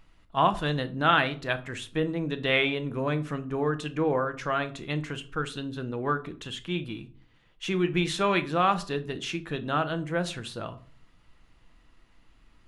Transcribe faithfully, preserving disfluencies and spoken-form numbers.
Often at night, after spending the day in going from door to door trying to interest persons in the work at Tuskegee, she would be so exhausted that she could not undress herself.